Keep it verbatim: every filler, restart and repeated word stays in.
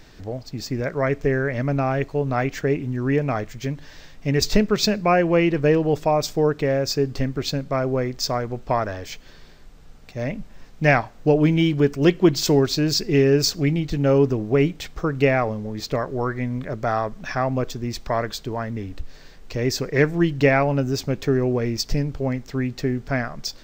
So you see that right there, ammoniacal nitrate and urea nitrogen. And it's ten percent by weight available phosphoric acid, ten percent by weight soluble potash. Okay. Now, what we need with liquid sources is we need to know the weight per gallon when we start worrying about how much of these products do I need. Okay, so every gallon of this material weighs ten point three two pounds.